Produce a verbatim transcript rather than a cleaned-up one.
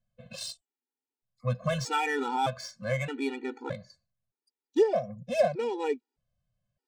with Quinn Snyder, the Hawks, they're going to be in a good place. Yeah, yeah, no, like,